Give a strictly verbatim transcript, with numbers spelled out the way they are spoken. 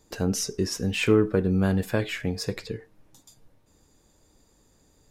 Competence is ensured by the manufacturing sector.